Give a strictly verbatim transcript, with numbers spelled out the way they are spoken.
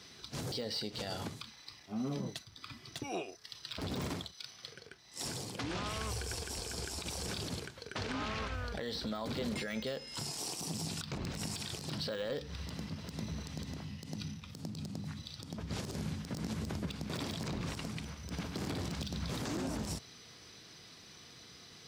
Yes, you go. Oh. I just milk it and drink it. Is that it?